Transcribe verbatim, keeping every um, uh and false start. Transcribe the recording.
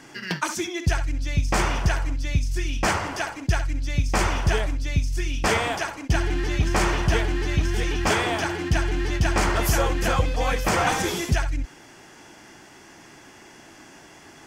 I seen you jockin' J C, jockin' J C, jockin' jockin' jockin' J C, jockin' J C, jockin' jockin' J C, jockin' J C, jockin' jockin' jockin'. I'm so dope, boy. I seen you jockin'.